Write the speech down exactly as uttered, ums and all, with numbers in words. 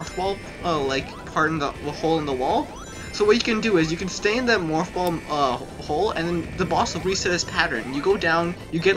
morph ball, uh, like, part in the, the hole in the wall. So what you can do is you can stay in that morph ball uh, hole, and then the boss will reset his pattern. You go down, you get